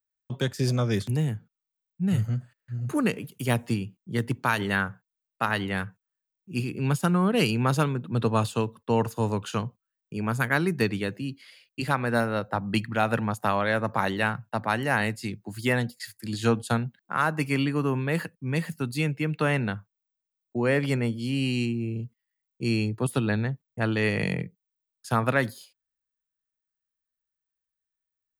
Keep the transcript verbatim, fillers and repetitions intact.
που αξίζει να δεις. Ναι, ναι. Mm-hmm. Πού είναι, γιατί, γιατί παλιά, παλιά, ήμασταν ωραίοι, ήμασταν με, με το Πασόκ, το Ορθόδοξο, ήμασταν καλύτεροι, γιατί είχαμε τα, τα Big Brother μας, τα ωραία, τα παλιά, τα παλιά, έτσι, που βγαίναν και ξεφτυλιζόντουσαν, άντε και λίγο το, μέχρι, μέχρι το τζι εν τι εμ το ένα, που έβγαινε εκεί, η, πώς το λένε, η Αλεξανδράκη.